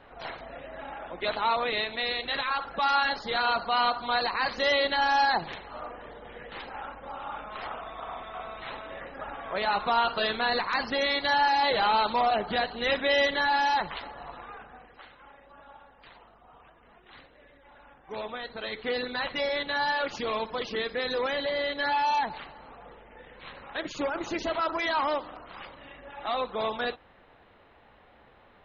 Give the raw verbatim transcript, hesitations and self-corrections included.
وقطعوا يمين العباس يا فاطمة الحسينة ويا فاطمة الحزينة يا مهجة نبينا قوم اترك المدينة وشوف شبل ولينا امشوا امشوا شباب وياهم او قوم